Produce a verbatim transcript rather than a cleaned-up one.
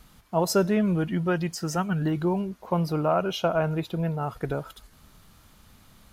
Außerdem wird über die Zusammenlegung konsularischer Einrichtungen nachgedacht.